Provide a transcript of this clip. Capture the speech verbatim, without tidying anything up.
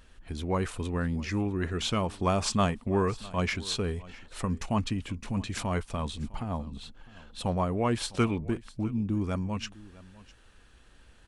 His wife was wearing jewelry herself last night worth, I should say, from twenty to twenty-five thousand pounds. So my wife's little bit wouldn't do them much